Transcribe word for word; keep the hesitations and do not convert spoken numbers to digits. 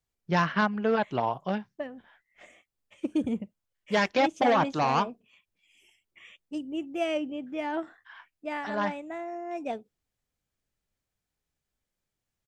ยาห้ามเลือดเหรอเอ้ยแบบ ยาแก้ไม่ใช่ไม่ใช่ปวดเหรออีกนิดเดียวอีกนิดเดียวยาอะไรอะไรนะอยาก